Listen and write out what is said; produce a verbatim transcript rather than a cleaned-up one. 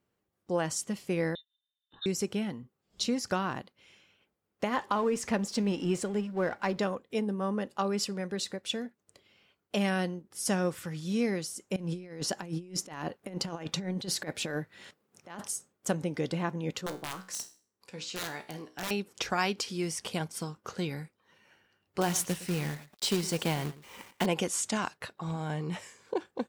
Bless the fear. Choose again. Choose God. That always comes to me easily, where I don't, in the moment, always remember scripture. And so for years and years, I used that until I turned to scripture. That's something good to have in your toolbox. For sure. And I've tried to use cancel clear. Bless the fear. Choose again. And I get stuck on